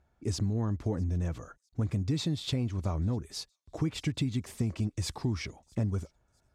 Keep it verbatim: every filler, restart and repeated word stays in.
is more important than ever. When conditions change without notice, quick strategic thinking is crucial. And with